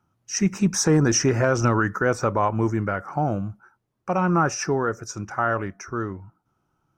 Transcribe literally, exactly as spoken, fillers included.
She keeps saying that she has no regrets about moving back home, but I'm not sure if it's entirely true.